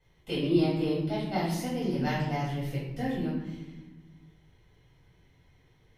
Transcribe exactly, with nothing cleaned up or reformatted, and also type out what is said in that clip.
Tenía que encargarse de llevarla al refectorio.